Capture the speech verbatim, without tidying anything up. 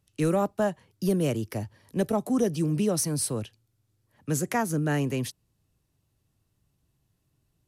Europa e América, na procura de um biosensor. Mas a casa-mãe da investigação